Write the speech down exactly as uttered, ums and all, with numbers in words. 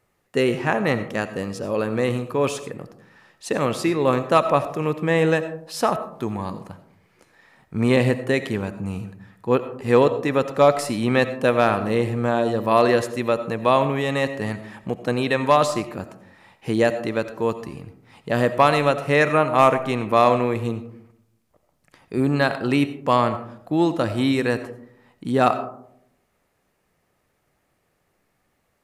Ei hänen kätensä ole meihin koskenut. Se on silloin tapahtunut meille sattumalta. Miehet tekivät niin. He ottivat kaksi imettävää lehmää ja valjastivat ne vaunujen eteen, mutta niiden vasikat he jättivät kotiin. Ja he panivat Herran arkin vaunuihin ynnä lippaan kultahiiret ja